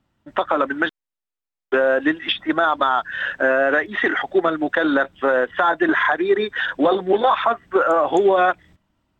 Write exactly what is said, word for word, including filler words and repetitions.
انتقل من مجلس للاجتماع مع رئيس الحكومة المكلف سعد الحريري، والملاحظ هو